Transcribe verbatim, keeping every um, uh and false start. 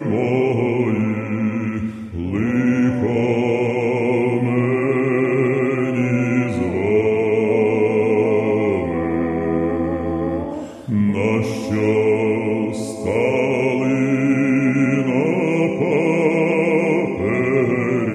Стали на папері